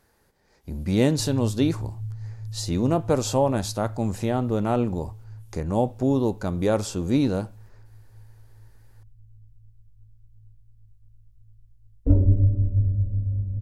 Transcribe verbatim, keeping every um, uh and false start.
Y bien se nos dijo, si una persona está confiando en algo que no pudo cambiar su vida,